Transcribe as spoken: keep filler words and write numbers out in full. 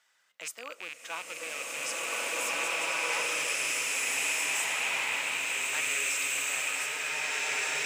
as though it would drop a veil of mystery. I noticed